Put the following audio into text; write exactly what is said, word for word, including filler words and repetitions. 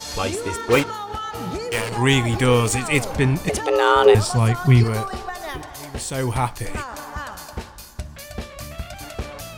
place this week. Yeah, it really does. It, it's been it's bananas. It's like we were, we were so happy.